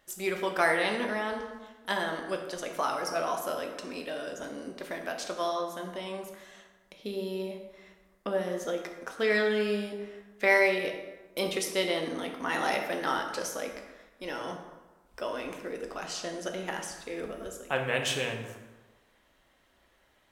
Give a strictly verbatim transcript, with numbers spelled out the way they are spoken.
this beautiful garden around um, with just like flowers, but also like tomatoes and different vegetables and things. He was like clearly very interested in like my life and not just like, you know, going through the questions that he has to do, but was like I mentioned